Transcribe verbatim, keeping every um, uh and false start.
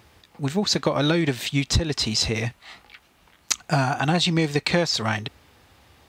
We've also got a load of utilities here, uh, and as you move the cursor around,